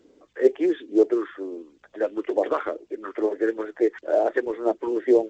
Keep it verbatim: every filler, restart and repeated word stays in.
X y otros uh, mucho más baja. Nosotros lo que queremos es que uh, hacemos una producción